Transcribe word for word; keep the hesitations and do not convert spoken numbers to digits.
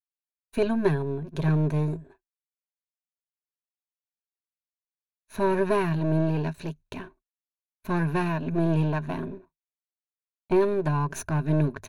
Filomen Grandin. Farväl min lilla flicka, farväl min lilla vän. En dag ska vi nog